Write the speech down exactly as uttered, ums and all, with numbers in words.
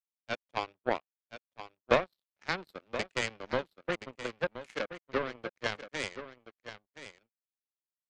Epton Ross, Epton Ross Hansen became the most frequently hit ship during the campaign. During the campaign.